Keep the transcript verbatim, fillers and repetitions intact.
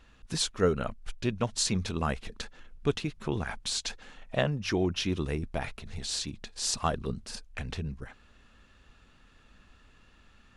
This grown-up did not seem to like it, but he collapsed, and Georgie lay back in his seat, silent and in rest.